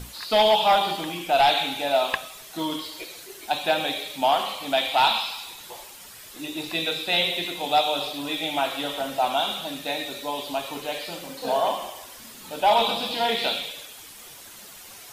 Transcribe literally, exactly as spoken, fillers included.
so hard to believe that I can get a good academic mark in my class. It's in the same difficult level as leaving my dear friend Daman and then as well as Michael Jackson from tomorrow. But that was the situation.